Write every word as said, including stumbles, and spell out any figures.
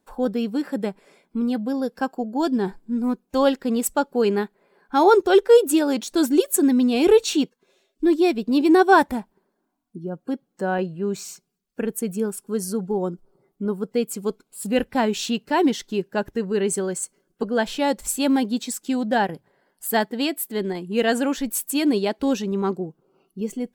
Входа и выхода мне было как угодно, но только неспокойно. А он только и делает, что злится на меня и рычит. Но я ведь не виновата. «Я пытаюсь», — процедил сквозь зубы он. «Но вот эти вот сверкающие камешки, как ты выразилась, поглощают все магические удары. Соответственно, и разрушить стены я тоже не могу. Если